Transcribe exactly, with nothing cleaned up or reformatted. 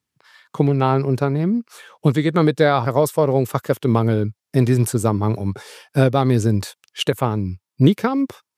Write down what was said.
kommunalen Unternehmen? Und wie geht man mit der Herausforderung Fachkräftemangel in diesem Zusammenhang um? Äh, bei mir sind Stefan Niekamp,